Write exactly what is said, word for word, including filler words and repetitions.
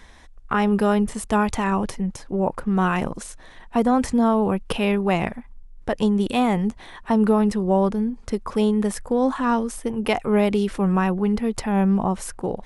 I'm going to start out and walk miles. I don't know or care where. But in the end, I'm going to Walden to clean the schoolhouse and get ready for my winter term of school.